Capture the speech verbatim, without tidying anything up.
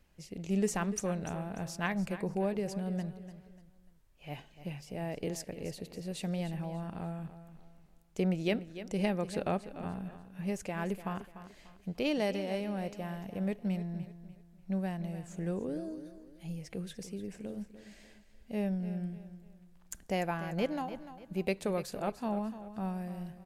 et lille samfund, og, og snakken kan gå hurtigt og sådan noget, men ja, ja, jeg elsker det. Jeg synes, det er så charmerende herovre, og det er mit hjem. Det er her, jeg er vokset op, og, og her skal jeg aldrig fra. En del af det er jo, at jeg, jeg mødte min nuværende forlovede. Jeg skal huske at sige, at vi er forlovede. Øhm, da jeg var nitten år. Vi er begge to vokset op herovre, og øh,